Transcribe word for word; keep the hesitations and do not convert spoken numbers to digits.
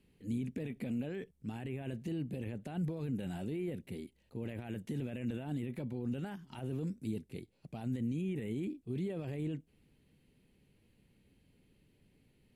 நீர்ப்பெருக்கங்கள் மாரி காலத்தில் பெருகத்தான் போகின்றன, அது இயற்கை. கோடை காலத்தில் வறண்டுதான் இருக்க போகின்றன, அதுவும் இயற்கை. அப்ப அந்த நீரை உரிய வகையில்